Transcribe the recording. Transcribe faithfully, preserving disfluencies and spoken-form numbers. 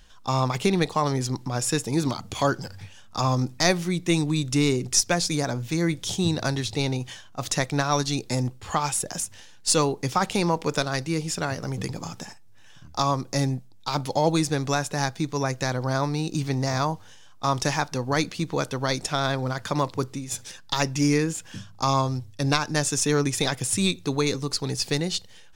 Um, I can't even call him as my assistant. He was my partner. Um, everything we did, especially he had a very keen understanding of technology and process. So if I came up with an idea, he said, all right, let me think about that. Um, and I've always been blessed to have people like that around me, even now, um, to have the right people at the right time when I come up with these ideas, um, and not necessarily saying I can see the way it looks when it's finished,